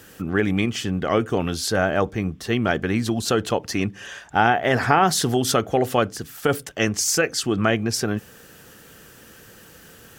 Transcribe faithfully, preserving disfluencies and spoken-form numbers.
Really mentioned Ocon as uh, Alpine teammate, but he's also top ten. Uh, and Haas have also qualified to fifth and sixth with Magnussen and